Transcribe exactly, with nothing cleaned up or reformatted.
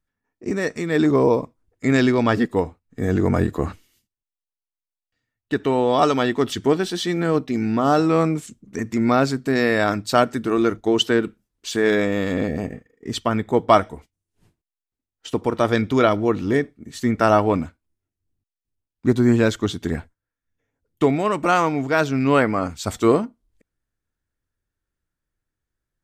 είναι, είναι, λίγο, είναι λίγο μαγικό. Είναι λίγο μαγικό. Και το άλλο μαγικό της υπόθεσης είναι ότι μάλλον ετοιμάζεται Uncharted Roller Coaster σε ισπανικό πάρκο. Στο Portaventura World, λέει, στην Ταραγώνα. Για το δύο χιλιάδες είκοσι τρία. Το μόνο πράγμα που μου βγάζει νόημα σε αυτό